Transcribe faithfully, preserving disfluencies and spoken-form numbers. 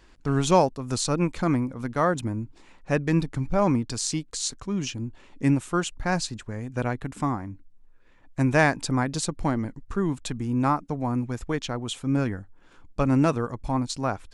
The result of the sudden coming of the guardsmen had been to compel me to seek seclusion in the first passageway that I could find, and that, to my disappointment, proved to be not the one with which I was familiar, but another upon its left.